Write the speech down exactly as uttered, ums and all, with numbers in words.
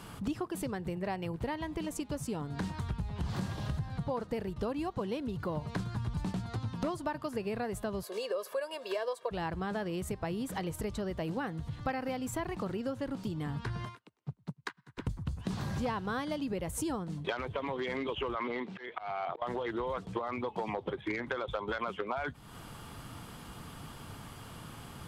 dijo que se mantendrá neutral ante la situación. Por territorio polémico. Dos barcos de guerra de Estados Unidos fueron enviados por la Armada de ese país al estrecho de Taiwán para realizar recorridos de rutina. Llama a la liberación. Ya no estamos viendo solamente a Juan Guaidó actuando como presidente de la Asamblea Nacional.